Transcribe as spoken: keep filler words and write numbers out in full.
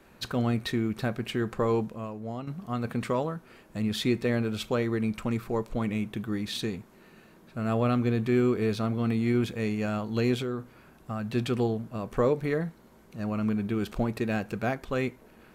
It's going to temperature probe uh, one on the controller, and you see it there in the display reading twenty-four point eight degrees C. So now what I'm going to do is I'm going to use a uh, laser uh, digital uh, probe here, and what I'm going to do is point it at the back plate,